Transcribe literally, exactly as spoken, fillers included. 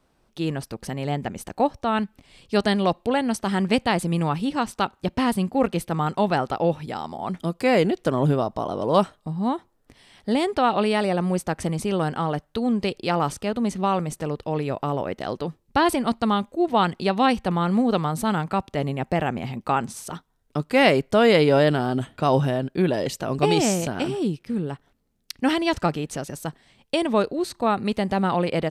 kiinnostukseni lentämistä kohtaan, joten loppulennosta hän vetäisi minua hihasta ja pääsin kurkistamaan ovelta ohjaamoon. Okei, nyt on ollut hyvää palvelua. Oho. Lentoa oli jäljellä muistaakseni silloin alle tunti ja laskeutumisvalmistelut oli jo aloiteltu. Pääsin ottamaan kuvan ja vaihtamaan muutaman sanan kapteenin ja perämiehen kanssa. Okei, toi ei ole enää kauhean yleistä, onko ei, missään? Ei, kyllä. No hän jatkaakin itse asiassa. En voi uskoa, miten tämä oli edes